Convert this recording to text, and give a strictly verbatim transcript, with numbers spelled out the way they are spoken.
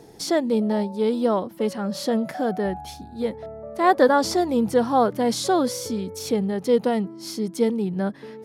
圣灵呢也有非常深刻的体验。在他得到圣灵之后，在受洗前的这段时间里呢，